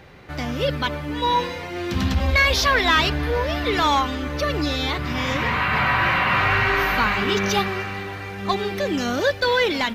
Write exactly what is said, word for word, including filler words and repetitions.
Tể Bạch Môn, nay sao lại cúi lòn cho nhẹ thế? Phải chăng ông cứ ngỡ tôi là